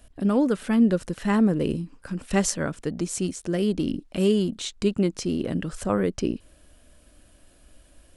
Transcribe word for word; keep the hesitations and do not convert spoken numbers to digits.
An older friend of the family, confessor of the deceased lady, age, dignity, and authority.